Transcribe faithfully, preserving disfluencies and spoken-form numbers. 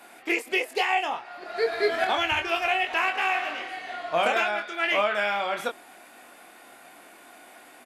Christmas ගෑනවා. මම නඩුව කරන්නේ ටාටා එතන. ඔඩ ඔඩ WhatsApp